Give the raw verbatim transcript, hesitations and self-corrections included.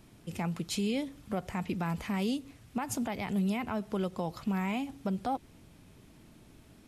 កម្ពុជារដ្ឋាភិបាលថៃបានសម្រេចអនុញ្ញាតឲ្យពលករខ្មែរបន្ត